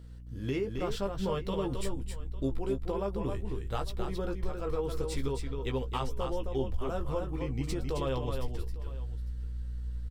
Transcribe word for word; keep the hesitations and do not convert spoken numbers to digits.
লে প্রাসাদ নয় তলা উঁচু, উপরের তলাগুলোয় রাজপরিবারের থাকার ব্যবস্থা ছিল এবং আস্তাবল ও ভাড়ার ঘরগুলি নিচের তলায় অবস্থিত।